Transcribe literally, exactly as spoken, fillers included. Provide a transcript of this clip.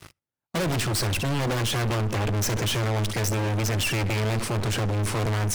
A Legicsúszás mai adásában természetesen most kezdő a Vizes vé bé legfontosabb információ.